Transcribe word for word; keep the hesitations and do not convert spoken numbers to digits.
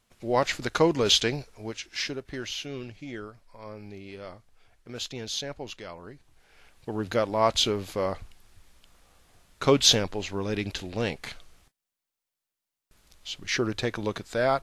Watch for the code listing, which should appear soon here on the uh, M S D N samples gallery, where we've got lots of uh, code samples relating to Link. So be sure to take a look at that.